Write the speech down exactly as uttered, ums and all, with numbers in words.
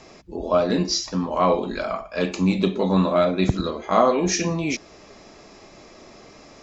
Uɣalen-d s temɣawla akken i d-wwḍen ɣer rrif n lebḥer ucen n Niger.